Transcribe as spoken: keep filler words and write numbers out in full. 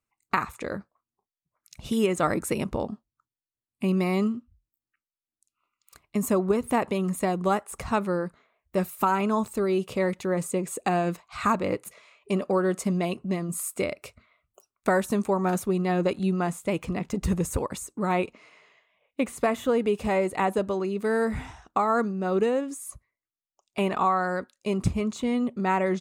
after. He is our example. Amen. And so with that being said, let's cover the final three characteristics of habits in order to make them stick. First and foremost, we know that you must stay connected to the source, right? Especially because as a believer, our motives and our intention matters